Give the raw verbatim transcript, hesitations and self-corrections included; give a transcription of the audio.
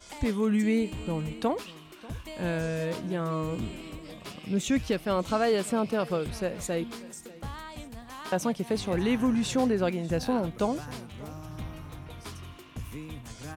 évolué dans le temps. Il euh, y a un monsieur qui a fait un travail assez intéressant, enfin, ça, ça intéressant qui est fait sur l'évolution des organisations dans le temps.